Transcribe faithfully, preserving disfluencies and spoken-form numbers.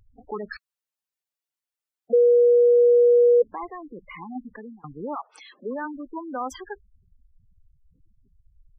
これ빨간색 다양한 색깔이 나오고요. 모양도 좀 더 사각